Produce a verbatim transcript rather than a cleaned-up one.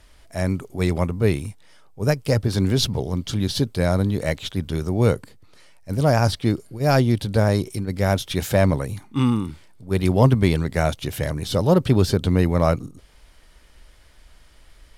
and where you want to be, well, that gap is invisible until you sit down and you actually do the work. And then I ask you, where are you today in regards to your family? Mm. Where do you want to be in regards to your family? So a lot of people said to me when I